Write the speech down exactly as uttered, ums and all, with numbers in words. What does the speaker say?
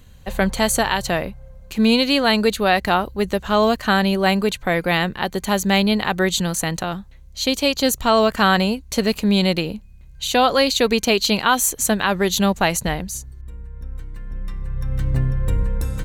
From Tessa Atto, Community Language Worker with the Palawakani Language Program at the Tasmanian Aboriginal Centre. She teaches Palawakani to the community. Shortly, she'll be teaching us some Aboriginal place names.